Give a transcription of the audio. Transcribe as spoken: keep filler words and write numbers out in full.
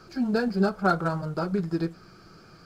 Gündən günə proqramında bildirib.